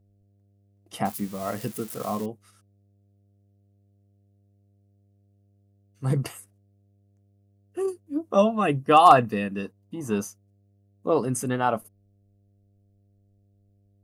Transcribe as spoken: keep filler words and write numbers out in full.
Capybara hit the throttle. My oh my god, Bandit. Jesus. Little incident out of